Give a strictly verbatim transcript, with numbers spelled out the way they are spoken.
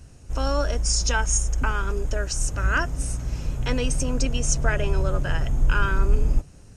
It's just um, their spots, and they seem to be spreading a little bit. Um,